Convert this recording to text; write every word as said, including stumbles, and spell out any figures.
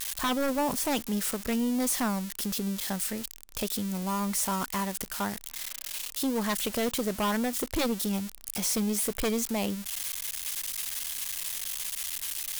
Pablo won't thank me for bringing this home," continued Humphrey, taking the long saw out of the cart. "He will have to go to the bottom of the pit again as soon as the pit is made."